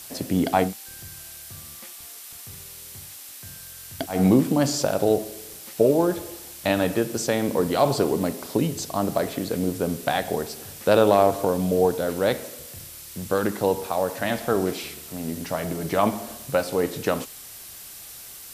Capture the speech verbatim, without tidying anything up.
To be, I, I moved my saddle forward, and I did the same, or the opposite, with my cleats on the bike shoes. I moved them backwards. That allowed for a more direct vertical power transfer, which, I mean, you can try and do a jump. The best way to jump